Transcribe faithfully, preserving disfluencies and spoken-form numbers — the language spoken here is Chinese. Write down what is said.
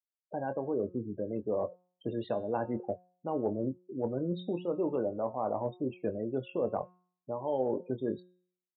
大家都会有自己的那个就是小的垃圾桶。那我们我们宿舍六个人的话，然后是选了一个社长，然后就是